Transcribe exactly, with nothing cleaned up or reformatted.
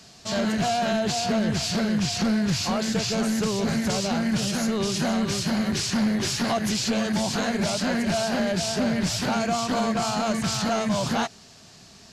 عاشق سوخترم سوزم آتیش محرمت عشق خرام و بستم و